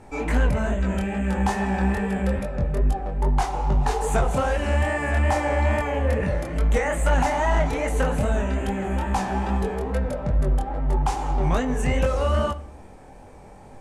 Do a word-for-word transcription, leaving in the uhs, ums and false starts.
खबर सफर कैसा है ये सफर मंजिलों